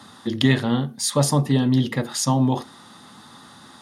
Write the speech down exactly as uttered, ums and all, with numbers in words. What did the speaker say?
Guérin, soixante et un mille quatre cents Morteau